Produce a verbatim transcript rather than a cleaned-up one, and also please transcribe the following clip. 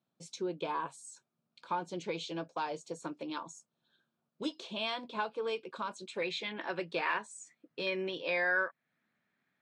to a gas, concentration applies to something else. We can calculate the concentration of a gas in the air